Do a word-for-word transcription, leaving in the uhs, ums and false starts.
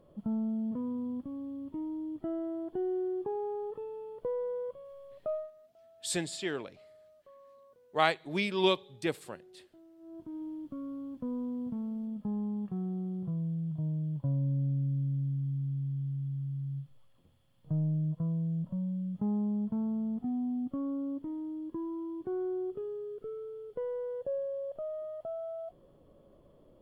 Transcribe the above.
Sincerely, right? We look different.